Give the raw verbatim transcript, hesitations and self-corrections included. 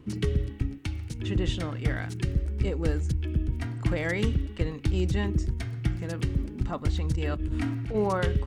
traditional era. It was query, get an agent, get a publishing deal, or